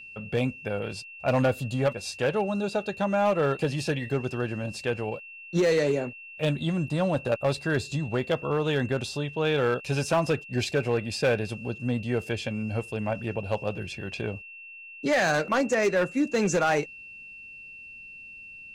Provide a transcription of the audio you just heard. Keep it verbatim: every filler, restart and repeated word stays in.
bank those. I don't know if you do you have a schedule when those have to come out, or because you said you're good with the regimented schedule. Yeah, yeah, yeah. And even dealing with that, I was curious, do you wake up earlier and go to sleep late? Or because it sounds like your schedule, like you said, is what made you efficient and hopefully might be able to help others here too. Yeah, my day, there are a few things that I